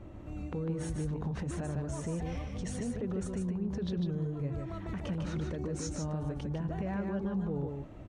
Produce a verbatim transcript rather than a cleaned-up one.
Pois devo confessar a você que sempre gostei muito de manga, aquela fruta gostosa que dá até água na boca.